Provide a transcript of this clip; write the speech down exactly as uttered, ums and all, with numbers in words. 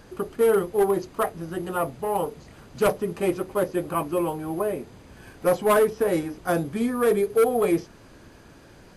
preparing, always practicing in advance, just in case a question comes along your way. That's why it says, and be ready always